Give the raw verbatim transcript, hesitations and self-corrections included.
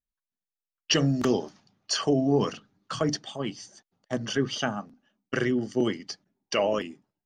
Jyngl, töwr, coed poeth, pen rhyw llan, briwfwyd, doi.